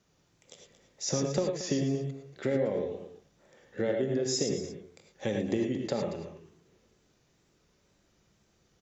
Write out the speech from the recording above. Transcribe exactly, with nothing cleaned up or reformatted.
Santokh Singh Grewal, Ravinder Singh, and David Tan.